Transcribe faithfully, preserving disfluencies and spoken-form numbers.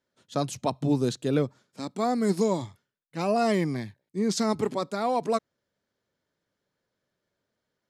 σαν τους παππούδες και λέω θα πάμε εδώ, καλά είναι, είναι σαν να περπατάω απλά